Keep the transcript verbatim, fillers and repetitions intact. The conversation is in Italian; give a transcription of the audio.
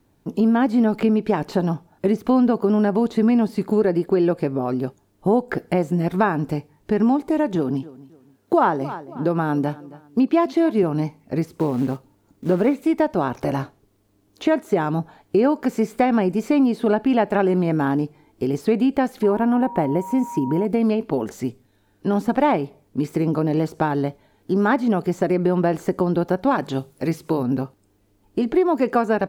Immagino che mi piacciono. Rispondo con una voce meno sicura di quello che voglio. Hawk è snervante, per molte ragioni. Quale? Domanda. Mi piace Orione, rispondo. Dovresti tatuartela. Ci alziamo e Hawk sistema i disegni sulla pila tra le mie mani e le sue dita sfiorano la pelle sensibile dei miei polsi. Non saprei, mi stringo nelle spalle. Immagino che sarebbe un bel secondo tatuaggio, rispondo. Il primo che cosa